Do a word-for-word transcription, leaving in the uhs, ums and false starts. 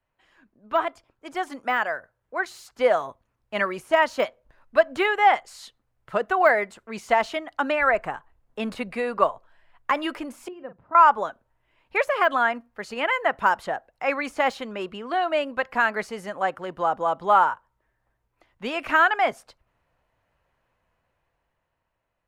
But it doesn't matter. We're still in a recession. But do this. Put the words Recession America into Google, and you can see the problem. Here's the headline for C N N that pops up. A recession may be looming, but Congress isn't likely, blah, blah, blah. The Economist.